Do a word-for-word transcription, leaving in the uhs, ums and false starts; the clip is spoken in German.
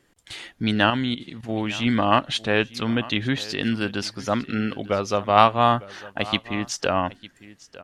Minami-Iwo-Jima stellt somit die höchste Insel des gesamten Ogasawara-Archipels dar.